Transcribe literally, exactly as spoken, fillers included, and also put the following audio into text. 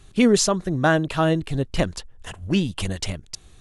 Here is something mankind can attempt that we can attempt.